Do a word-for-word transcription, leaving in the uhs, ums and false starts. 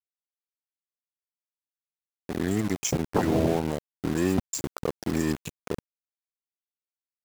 Лига чемпионов, Лейпциг, Атлетико.